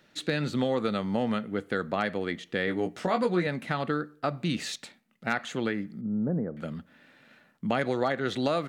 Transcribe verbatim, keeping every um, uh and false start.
spends more than a moment with their Bible each day will probably encounter a beast. Actually, many of them. Bible writers love